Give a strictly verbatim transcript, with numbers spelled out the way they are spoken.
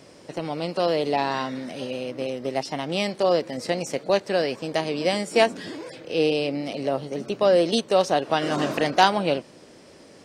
Este momento de la, eh, de, del allanamiento, detención y secuestro de distintas evidencias, eh, los, el tipo de delitos al cual nos enfrentamos y al